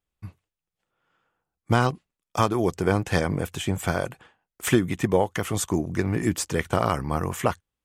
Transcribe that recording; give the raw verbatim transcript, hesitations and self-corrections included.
Mal hade återvänt hem efter sin färd, flugit tillbaka från skogen med utsträckta armar och flack